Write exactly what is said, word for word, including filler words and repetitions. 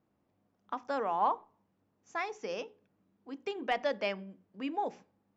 After all, science says we think better than we move